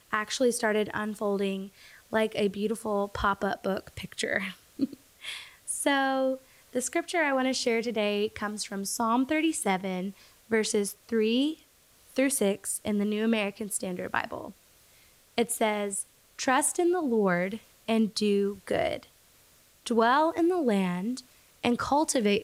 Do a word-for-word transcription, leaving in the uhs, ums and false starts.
actually started unfolding like a beautiful pop-up book picture. So the scripture I want to share today comes from Psalm thirty-seven, verses three through six in the New American Standard Bible. It says, "Trust in the Lord and do good. Dwell in the land and cultivate